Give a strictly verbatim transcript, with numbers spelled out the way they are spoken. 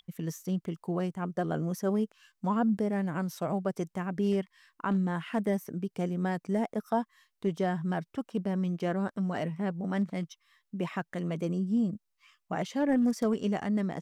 فلسطين في الكويت عبد الله الموسوي، معبراً عن صعوبة التعبير عما حدث بكلمات لائقة تجاه ما ارتكب من جرائم وإرهاب ممنهج بحق المدنيين. وأشار الموسوي إلى أن